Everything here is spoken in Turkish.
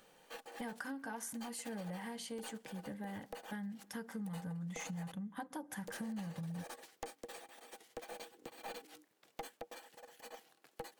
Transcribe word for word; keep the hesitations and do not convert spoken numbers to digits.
Ya kanka aslında şöyle her şey çok iyiydi ve ben takılmadığımı düşünüyordum. Hatta takılmıyordum da.